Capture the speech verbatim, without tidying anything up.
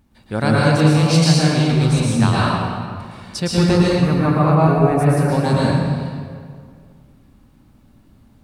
열한 개 생시장을 이루고 있습니다. 체포된 대통령과 보호회사 직원은